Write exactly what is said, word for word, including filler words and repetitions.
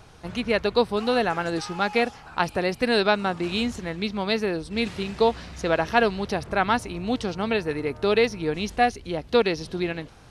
La franquicia tocó fondo de la mano de Schumacher. Hasta el estreno de Batman Begins en el mismo mes de dos mil cinco se barajaron muchas tramas y muchos nombres de directores, guionistas y actores estuvieron en